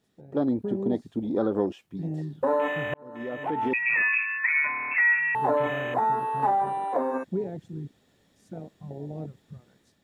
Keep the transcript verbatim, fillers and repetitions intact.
planning to connect it to the L F O speed. The arpeggio. We actually sell a lot of products.